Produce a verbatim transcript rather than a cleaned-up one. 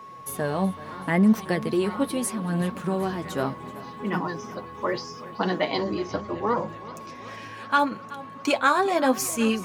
있어요. 많은 국가들이 호주의 상황을 부러워하죠. You know, is of course one of the envies of the world. Um, the island of Sea